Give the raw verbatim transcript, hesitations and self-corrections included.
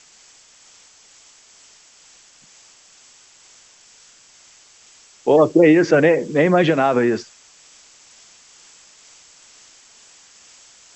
Pô, que isso, eu nem, nem imaginava isso.